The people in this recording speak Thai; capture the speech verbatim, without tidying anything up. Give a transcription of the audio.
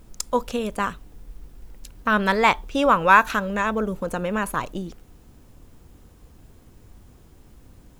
โอเคจ้ะตามนั้นแหละพี่หวังว่าครั้งหน้าบอลลูนคงจะไม่มาสายอีก